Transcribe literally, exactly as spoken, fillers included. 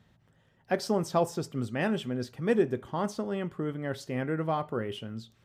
Excellence Health Systems Management is committed to constantly improving our standard of operations